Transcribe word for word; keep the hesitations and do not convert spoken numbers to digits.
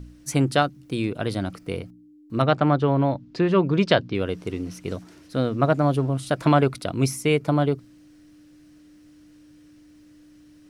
煎茶っていうあれじゃなくて勾玉状の通常グリ茶って言われてるんですけど、その勾玉状をした玉緑茶、無脂性玉緑